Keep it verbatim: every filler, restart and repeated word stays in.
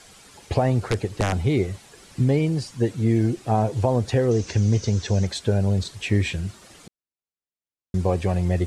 playing cricket down here means that you are voluntarily committing to an external institution by joining Medic